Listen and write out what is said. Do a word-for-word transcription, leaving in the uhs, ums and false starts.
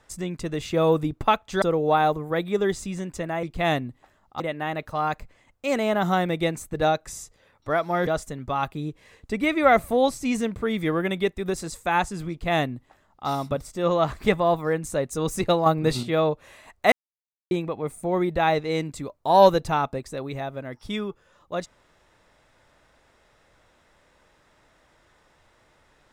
listening to the show. The puck drops to the Wild regular season tonight. Ken at nine o'clock in Anaheim against the Ducks. Brett Marsh, Justin Bakke. To give you our full season preview, we're going to get through this as fast as we can, um, but still uh, give all of our insights. So we'll see how long this show ends. But before we dive into all the topics that we have in our queue, let's